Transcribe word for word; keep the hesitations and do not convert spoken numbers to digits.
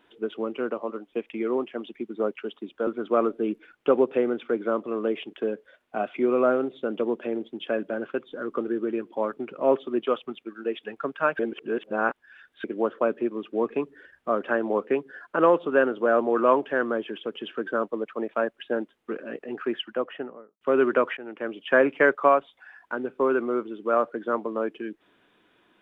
this winter at one hundred fifty euro in terms of people's electricity bills, as well as the double payments, for example, in relation to uh, fuel allowance and double payments and child benefits are going to be really important. Also, the adjustments with relation to income tax, that so it's worthwhile people's working or time working, and also then as well more long-term measures such as, for example, the twenty-five percent increase reduction or further reduction in terms of childcare costs, and the further moves as well, for example, now to